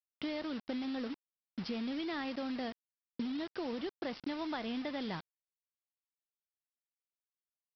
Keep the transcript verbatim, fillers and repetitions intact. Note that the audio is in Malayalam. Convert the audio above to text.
സോഫ്റ്റ്വെയർ ഉൽപ്പന്നങ്ങളും ജെനുവിൻ ആയതുകൊണ്ട് നിങ്ങൾക്ക് ഒരു പ്രശ്നവും വരേണ്ടതല്ല.